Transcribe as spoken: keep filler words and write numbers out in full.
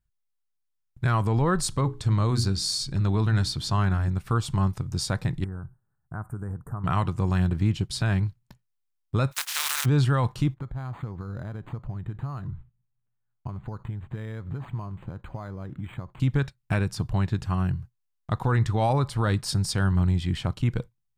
Now the Lord spoke to Moses in the wilderness of Sinai in the first month of the second year, after they had come out of the land of Egypt, saying, Let the children of Israel keep the Passover at its appointed time. On the fourteenth day of this month at twilight you shall keep it at its appointed time. According to all its rites and ceremonies you shall keep it.